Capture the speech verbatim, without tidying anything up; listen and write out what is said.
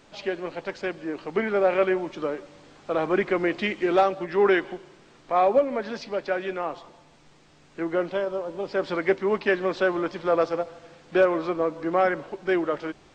چې اجمل خټک صاحب دې خبرې راغلی و چې د رهبري کمیټې اعلان کو جوړې کو په اول مجلس کې به چارجي ناست یو ګنټه د اجمل صاحب سره ګپې وکړي اجمل صاحب لطیف لالا سره بیا ورزه بیمار دی و ډاکټر